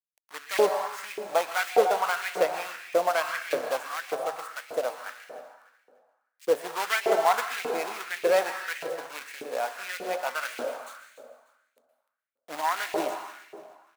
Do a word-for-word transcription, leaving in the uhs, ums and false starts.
By classical thermodynamics, I mean thermodynamics that does not refer to structure of matter. So if you go back to molecular theory, you can derive expressions in which you make other expressions. In all of these,